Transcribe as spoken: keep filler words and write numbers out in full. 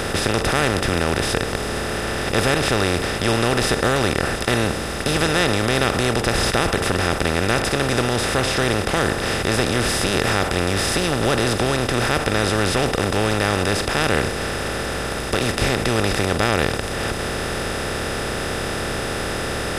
There's no time to notice it. Eventually, you'll notice it earlier, and even then, you may not be able to stop it from happening, and that's going to be the most frustrating part, is that you see it happening, you see what is going to happen as a result of going down this pattern, but you can't do anything about it.